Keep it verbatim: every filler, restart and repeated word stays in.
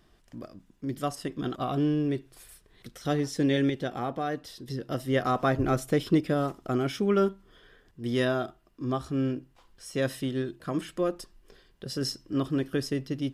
Mit was fängt man an? Mit traditionell mit der Arbeit. Wir, wir arbeiten als Techniker an der Schule. Wir machen sehr viel Kampfsport. Das ist noch eine größere Identität.